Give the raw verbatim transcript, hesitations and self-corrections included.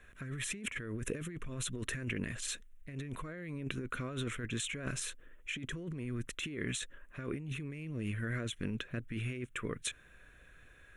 I received her with every possible tenderness, and inquiring into the cause of her distress, she told me with tears how inhumanely her husband had behaved towards her.